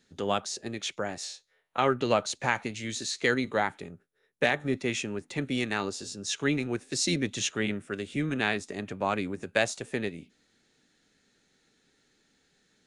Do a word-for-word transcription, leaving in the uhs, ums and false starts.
Deluxe and Express. Our Deluxe package uses Scary Grafton, back mutation with Tempi analysis and screening with Faceba to screen for the humanized antibody with the best affinity.